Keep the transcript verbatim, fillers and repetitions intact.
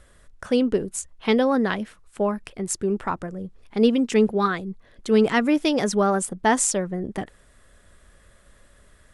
Clean boots, handle a knife, fork, and spoon properly, and even drink wine, doing everything as well as the best servant that